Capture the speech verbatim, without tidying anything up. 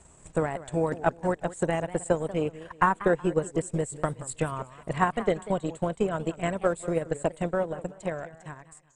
threat toward a Port of Savannah facility after he was dismissed from his job. It happened in twenty twenty on the anniversary of the September eleventh terror attacks.